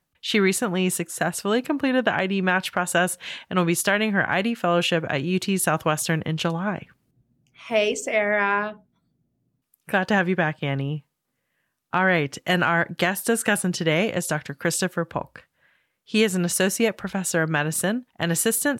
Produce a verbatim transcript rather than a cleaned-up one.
She recently successfully completed the I D match process and will be starting her I D fellowship at U T Southwestern in July. Hey, Sarah. Glad to have you back, Annie. All right, and our guest discussant today is Doctor Christopher Polk. He is an associate professor of medicine and assistant